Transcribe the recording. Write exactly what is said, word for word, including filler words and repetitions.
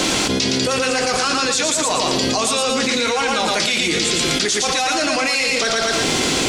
ته د ذکر خان باندې شوس کو او زه میټینګ روان نو تکیږي چې پته راځنه مړی